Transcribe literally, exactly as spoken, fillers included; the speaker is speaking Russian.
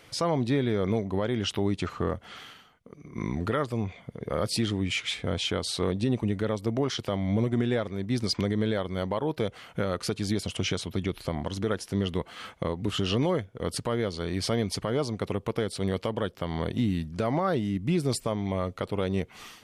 На самом деле, ну, говорили, что у этих граждан, отсиживающихся сейчас, денег у них гораздо больше, там многомиллиардный бизнес, многомиллиардные обороты. Кстати, известно, что сейчас вот идет там разбирательство между бывшей женой Цеповяза и самим Цеповязом, который пытается у нее отобрать там и дома, и бизнес, там, который они